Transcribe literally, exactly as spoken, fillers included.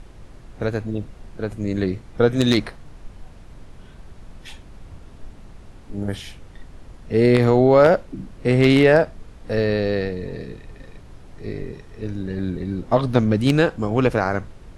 ثلاثة اتنين. ثلاثة اتنين ليه؟ ثلاثة اتنين ليك. مش ايه هو ايه هي آه... آه... ال... ال... الأقدم مدينة مأهولة في العالم؟